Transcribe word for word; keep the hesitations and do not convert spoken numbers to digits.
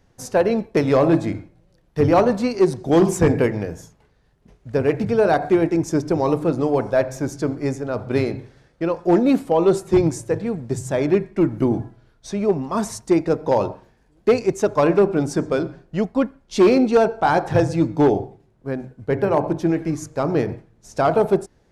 Studying teleology. Teleology is goal-centeredness. The reticular activating system, all of us know what that system is in our brain, you know, only follows things that you've decided to do. So you must take a call. Take, it's a corridor principle. You could change your path as you go. When better opportunities come in, start off with